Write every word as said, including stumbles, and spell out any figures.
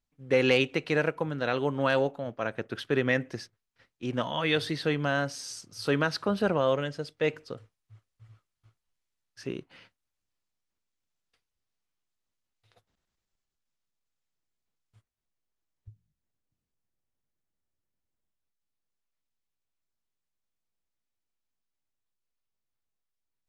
de ley te quiere recomendar algo nuevo como para que tú experimentes. Y no, yo sí soy más, soy más conservador en ese aspecto. Sí,